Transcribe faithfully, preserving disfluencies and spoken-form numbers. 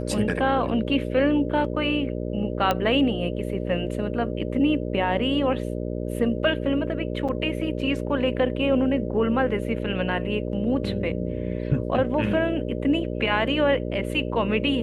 अच्छे उनका डायरेक्टर हैं। उनकी फिल्म का कोई मुकाबला ही नहीं है किसी फिल्म से। मतलब इतनी प्यारी और सिंपल फिल्म, मतलब एक छोटी सी चीज को लेकर के उन्होंने गोलमाल जैसी फिल्म बना ली एक मूंछ पे। और वो फिल्म इतनी प्यारी और ऐसी कॉमेडी